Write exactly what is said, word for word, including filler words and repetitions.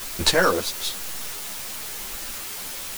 The terrorists